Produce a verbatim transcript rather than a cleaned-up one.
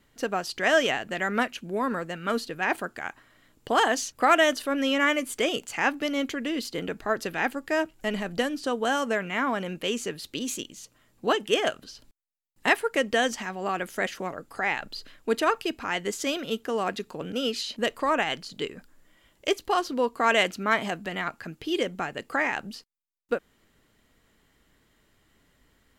of Australia that are much warmer than most of Africa. Plus, crawdads from the United States have been introduced into parts of Africa and have done so well they're now an invasive species. What gives? Africa does have a lot of freshwater crabs, which occupy the same ecological niche that crawdads do. It's possible crawdads might have been outcompeted by the crabs, but